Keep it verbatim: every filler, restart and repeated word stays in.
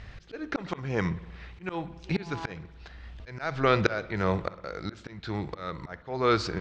Just let it come from him. You know, here's the thing, and I've learned that, you know, uh, listening to uh, my callers